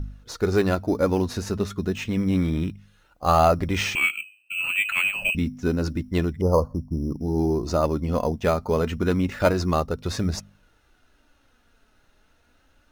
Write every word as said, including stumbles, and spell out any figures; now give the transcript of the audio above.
skrze nějakou evoluci se to skutečně mění a když být nezbytně nutně hlasitý u závodního autáku, ale když bude mít charisma, tak to si myslím,